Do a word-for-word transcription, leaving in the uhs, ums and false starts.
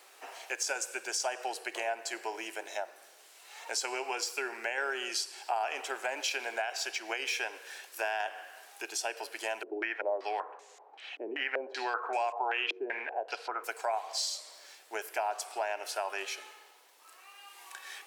It says the disciples began to believe in him. And so it was through Mary's uh, intervention in that situation that the disciples began to believe in our Lord. And even to her cooperation at the foot of the cross with God's plan of salvation.